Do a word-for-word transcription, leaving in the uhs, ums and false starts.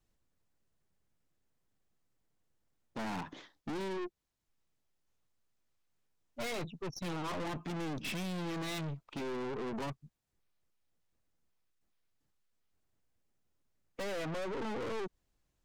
Tá. E é, tipo assim, uma, uma pimentinha, né? Porque eu, eu gosto. É, mas eu, eu-